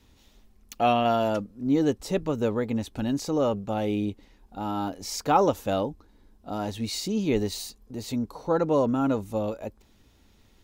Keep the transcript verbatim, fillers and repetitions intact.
uh, near the tip of the Regenus Peninsula by uh, Scalafell. Uh, as we see here, this this incredible amount of uh,